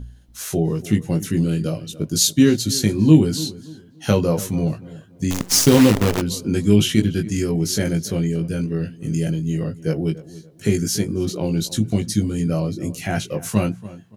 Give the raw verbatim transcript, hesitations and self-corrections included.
for three point three million dollars. But the Spirits of Saint Louis held out for more. The Silna brothers negotiated a deal with San Antonio, Denver, Indiana, New York that would pay the Saint Louis owners two point two million dollars in cash up front